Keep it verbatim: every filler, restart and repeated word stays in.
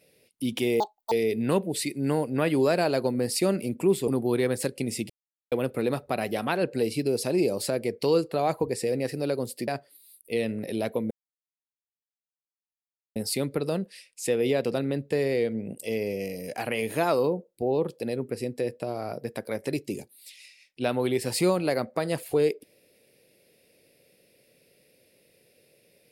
y que eh, no, pusi- no, no ayudara a la convención. Incluso uno podría pensar que ni siquiera poner problemas para llamar al plebiscito de salida, o sea que todo el trabajo que se venía haciendo en la Constitución, en, en la convención, perdón, se veía totalmente eh, arriesgado por tener un presidente de esta, de estas características. La movilización, la campaña fue